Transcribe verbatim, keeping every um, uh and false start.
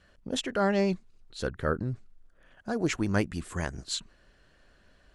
"Mister Darnay," said Carton, "I wish we might be friends."